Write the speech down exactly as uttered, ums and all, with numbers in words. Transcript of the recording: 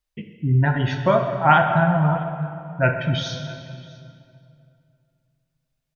Il n'arrive pas à atteindre la puce.